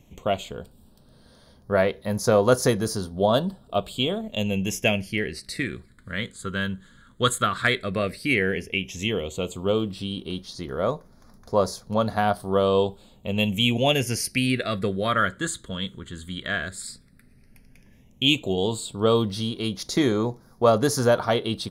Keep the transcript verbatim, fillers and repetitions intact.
pressure, right? And so let's say this is one up here, and then this down here is two, right? So then what's the height above here is H zero. So that's rho G H zero plus one half rho. And then V one is the speed of the water at this point, which is Vs, equals rho G H two. Well, this is at height H